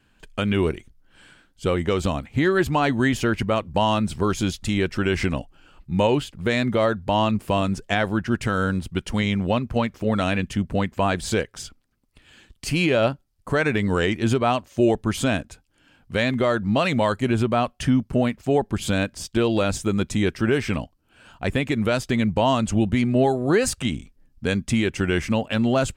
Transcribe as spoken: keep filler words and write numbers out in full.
annuity. So he goes on. Here is my research about bonds versus T I A traditional. Most Vanguard bond funds average returns between one point four nine and two point five six. T I A crediting rate is about four percent. Vanguard money market is about two point four percent, still less than the T I A traditional. I think investing in bonds will be more risky than T I A traditional and less